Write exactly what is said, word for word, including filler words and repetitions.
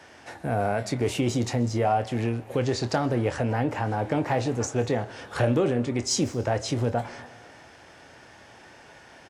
呃，这个学习成绩啊，就是或者是长得也很难看呐、啊。刚开始的时候这样，很多人这个欺负他，欺负他。